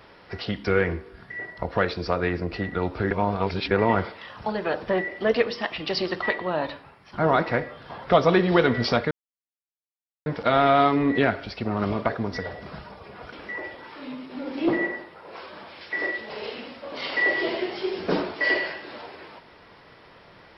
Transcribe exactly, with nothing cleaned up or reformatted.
to keep doing operations like these and keep little poo vials alive. Oliver, the lady at reception just used a quick word. All right, okay. Guys, I'll leave you with them for a second. Um, yeah, just keep an eye on them. I'll back in one second.